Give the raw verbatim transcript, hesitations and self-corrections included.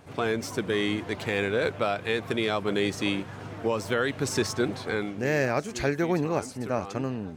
plans to be the candidate, but Anthony Albanese was very persistent and 네, 아주 잘 되고 있는 것 같습니다. 저는